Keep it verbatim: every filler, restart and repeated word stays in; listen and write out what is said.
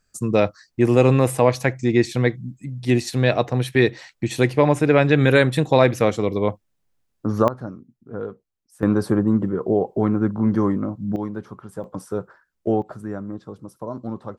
aslında yıllarını savaş taktiği geliştirmek geliştirmeye atamış bir güç rakip olmasaydı bence Miriam için kolay bir savaş olurdu bu. Zaten e, senin de söylediğin gibi o oynadığı Gungi oyunu, bu oyunda çok hırs yapması, o kızı yenmeye çalışması falan onu takdir